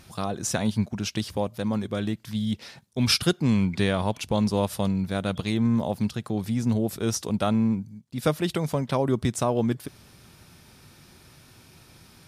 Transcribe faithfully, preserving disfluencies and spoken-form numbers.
Moral ist ja eigentlich ein gutes Stichwort, wenn man überlegt, wie umstritten der Hauptsponsor von Werder Bremen auf dem Trikot Wiesenhof ist und dann die Verpflichtung von Claudio Pizarro mit